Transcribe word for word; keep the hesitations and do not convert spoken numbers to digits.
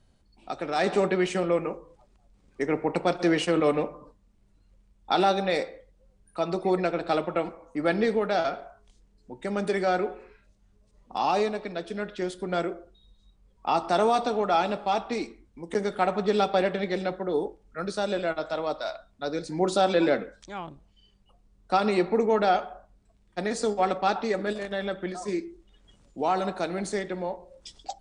అక్కడ రాయచోటి విషయంలోను, ఇక్కడ పుట్టపర్తి విషయంలోను, అలాగనే కందుకూరిని అక్కడ కలపటం, ఇవన్నీ కూడా ముఖ్యమంత్రి గారు ఆయనకి నచ్చినట్టు చేసుకున్నారు. ఆ తర్వాత కూడా ఆయన పార్టీ ముఖ్యంగా కడప జిల్లా పర్యటనకి వెళ్ళినప్పుడు రెండు సార్లు వెళ్ళాడు. ఆ తర్వాత నాకు తెలిసి మూడు సార్లు వెళ్ళాడు. కానీ ఎప్పుడు కూడా కనీసం వాళ్ళ పార్టీ ఎమ్మెల్యేనైనా పిలిచి వాళ్ళని కన్విన్స్ చేయటమో,